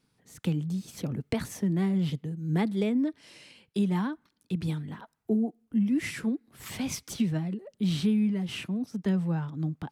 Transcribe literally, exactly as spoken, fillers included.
ce qu'elle dit sur le personnage de Madeleine. Et là, eh bien là, au Luchon Festival, j'ai eu la chance d'avoir non pas